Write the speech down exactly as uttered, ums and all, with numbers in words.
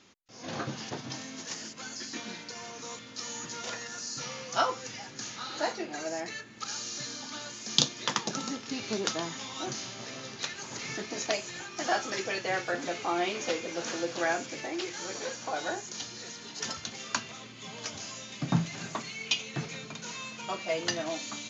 Oh, what's that doing over there? You put it there. Oh. It's like, I thought somebody put it there for him to find so he could look, look around for things, which is clever. Okay, no.